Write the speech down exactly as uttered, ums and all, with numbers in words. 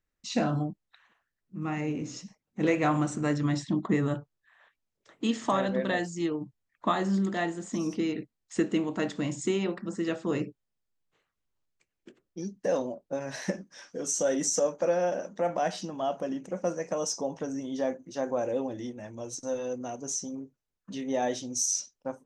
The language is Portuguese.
Chamam, mas é legal uma cidade mais tranquila. E É fora do verdade. Brasil, quais os lugares assim que você tem vontade de conhecer ou que você já foi? Então, ah, eu saí só para para baixo no mapa ali para fazer aquelas compras em Ja- Jaguarão ali, né? Mas ah, nada assim de viagens